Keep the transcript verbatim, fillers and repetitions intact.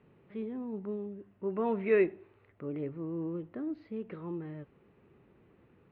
Crions au bon, au bon vieux, voulez-vous danser, grand-mère?